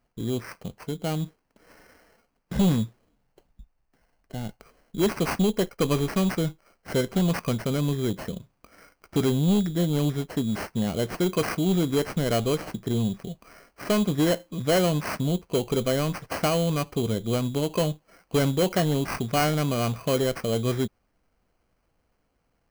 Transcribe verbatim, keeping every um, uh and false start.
Już to czytam. Hmm. Tak. Jest to smutek towarzyszący wszelkiemu skończonemu życiu, który nigdy nie urzeczywistnia, lecz tylko służy wiecznej radości i triumfu. Stąd wie, welon smutku okrywający całą naturę, głęboką, głęboka, nieusuwalna melancholia całego życia.